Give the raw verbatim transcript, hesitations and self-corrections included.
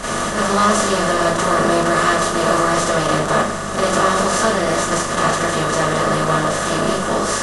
The velocity of the retort may perhaps be overestimated, but in its awful suddenness, this catastrophe was evidently one with few equals.